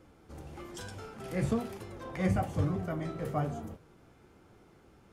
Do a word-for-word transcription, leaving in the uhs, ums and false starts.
Eso es absolutamente falso.